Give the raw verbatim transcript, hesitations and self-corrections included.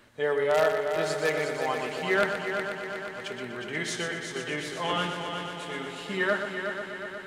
There we are. This is then going to go on to here, which will be reducer, reduce on to here.